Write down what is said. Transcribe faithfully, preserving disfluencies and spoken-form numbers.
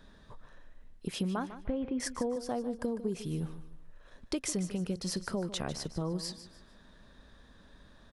If you must pay these calls, I will go with you. Dixon can get us a coach, I suppose.